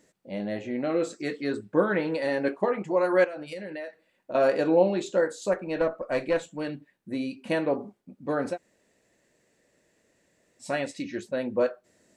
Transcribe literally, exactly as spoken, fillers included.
And as you notice, it is burning, and according to what I read on the internet, uh, it'll only start sucking it up, I guess, when the candle burns out. Science teacher's thing, but